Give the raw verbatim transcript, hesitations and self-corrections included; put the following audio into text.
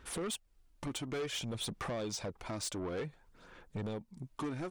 first perturbation of surprise had passed away. You know, good heavens.